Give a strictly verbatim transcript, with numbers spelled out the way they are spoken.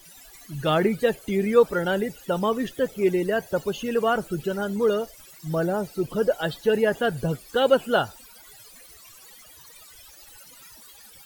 गाडीच्या स्टिरिओ प्रणालीत समाविष्ट केलेल्या तपशीलवार सूचनांमुळं मला सुखद आश्चर्याचा धक्का बसला.